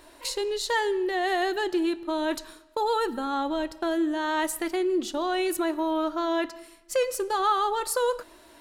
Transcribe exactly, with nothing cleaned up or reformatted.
affection shall never depart, for thou art the last that enjoys my whole heart, since thou art so